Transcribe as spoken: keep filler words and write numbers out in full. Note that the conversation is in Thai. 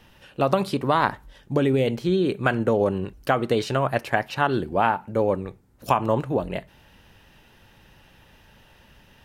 เราต้องคิดว่าบริเวณที่มันโดน gravitational attraction หรือว่าโดนความโน้มถ่วงเนี่ย